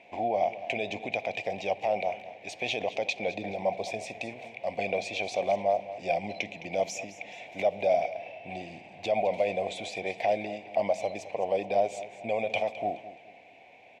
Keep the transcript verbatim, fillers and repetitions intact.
huwa tunajikuta katika njia panda, especially wakati tunadili na mambo sensitive ambayo inahusisha usalama ya mtu kibinafsi, labda ni jambo ambayo inahusu serikali ama service providers, na unataka ku